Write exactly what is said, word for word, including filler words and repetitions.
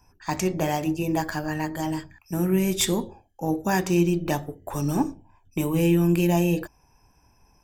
ate eddala ligenda kabalagala. N'olwekyo okwata eridda ku kkono ne weeyongerayo